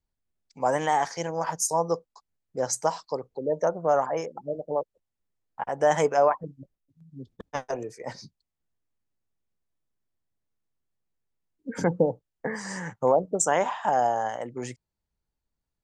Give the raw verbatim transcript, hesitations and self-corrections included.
وبعدين لقى اخيرا واحد صادق بيستحقر الكليه بتاعته، فراح ايه قال له خلاص ده هيبقى واحد مشرف يعني. هو انت صحيح آه، البروجكت